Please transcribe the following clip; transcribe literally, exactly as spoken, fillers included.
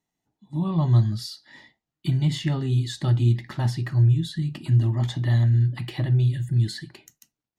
Voerlemans initially studied classical music in the Rotterdam Academy of Music.